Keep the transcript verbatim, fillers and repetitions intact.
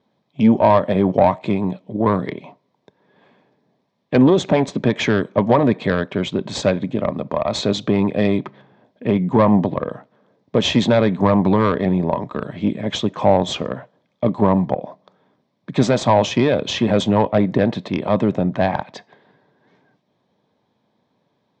You are a walking worry. And Lewis paints the picture of one of the characters that decided to get on the bus as being a, a grumbler. But she's not a grumbler any longer. He actually calls her a grumble, because that's all she is. She has no identity other than that.